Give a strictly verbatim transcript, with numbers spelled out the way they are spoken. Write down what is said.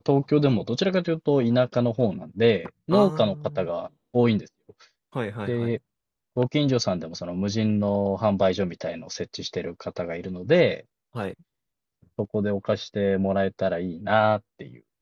東京でもどちらかというと田舎の方なんで、農家の方あが多いんですよ。あ、はいはいはい。で、ご近所さんでもその無人の販売所みたいのを設置してる方がいるので、はい。そこでお貸してもらえたらいいなっていう。